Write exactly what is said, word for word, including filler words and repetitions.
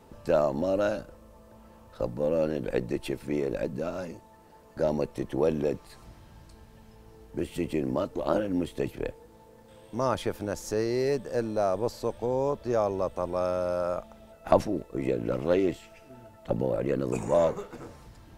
تامره خبروني العده شفيه العداي قامت تتولد بالسجن ما طلعنا المستشفى. ما شفنا السيد الا بالسقوط يلا طلع. عفو اجى للرئيس طبوا علينا ضباط